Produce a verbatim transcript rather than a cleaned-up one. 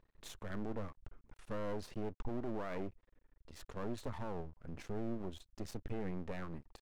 scrambled up. The furs he had pulled away disclosed a hole, and True was disappearing down it.